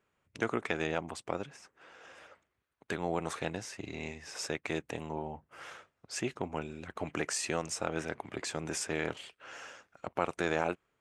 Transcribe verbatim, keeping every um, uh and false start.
Yo creo que de ambos padres. Tengo buenos genes y sé que tengo, sí, como el- la complexión, ¿sabes? La complexión de ser, aparte de alto.